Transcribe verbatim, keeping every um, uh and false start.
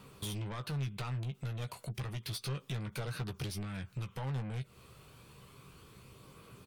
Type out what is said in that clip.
Разузнавателни данни на няколко правителства я накараха да признае. Напомняме,